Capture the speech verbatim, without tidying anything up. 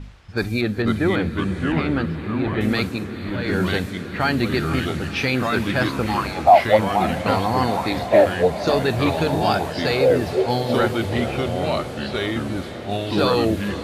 that he had been that doing, he been doing payments that he had been making players and trying to get people to change their testimony about what was going on with these kids so that he could what? Save his own reputation. So that he could what? Save his own reputation.